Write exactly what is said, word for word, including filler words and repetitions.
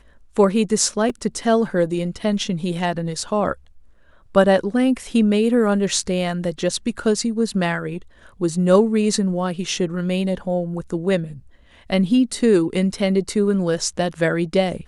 for he disliked to tell her the intention he had in his heart. But at length he made her understand that just because he was married was no reason why he should remain at home with the women, and he too intended to enlist that very day.